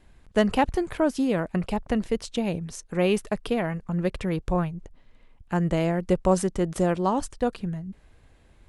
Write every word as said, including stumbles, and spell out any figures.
Then Captain Crozier and Captain Fitzjames raised a cairn on Victory Point, and there deposited their last document,